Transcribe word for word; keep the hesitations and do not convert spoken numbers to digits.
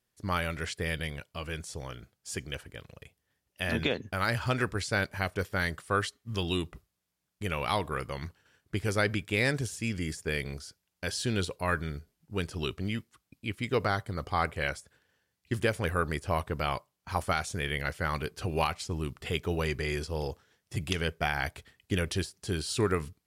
my understanding of insulin significantly. And, good. and I one hundred percent have to thank first the Loop, you know, algorithm, because I began to see these things as soon as Arden went to Loop. And you, if you go back in the podcast, you've definitely heard me talk about how fascinating I found it to watch the Loop take away basal, to give it back, you know, to, to sort of